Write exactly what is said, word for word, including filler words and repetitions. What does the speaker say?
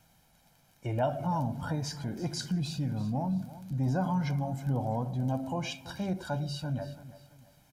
Elle apprend presque exclusivement des arrangements floraux d'une approche très traditionnelle.